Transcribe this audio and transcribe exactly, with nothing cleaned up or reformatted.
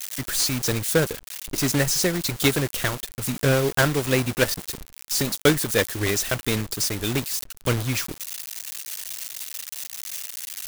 he proceeds any further, it is necessary to give an account of the Earl and of Lady Blessington, since both of their careers had been, to say the least, unusual.